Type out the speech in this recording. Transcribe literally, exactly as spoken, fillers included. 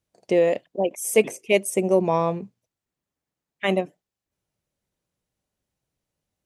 do it. Like, six kids, single mom. Kind of